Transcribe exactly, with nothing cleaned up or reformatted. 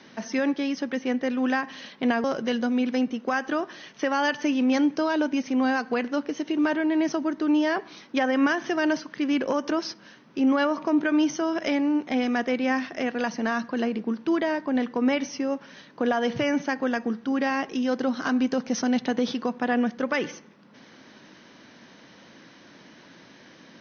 que hizo el presidente Lula en agosto del dos mil veinticuatro, se va a dar seguimiento a los diecinueve acuerdos que se firmaron en esa oportunidad y además se van a suscribir otros y nuevos compromisos en eh, materias eh, relacionadas con la agricultura, con el comercio, con la defensa, con la cultura y otros ámbitos que son estratégicos para nuestro país.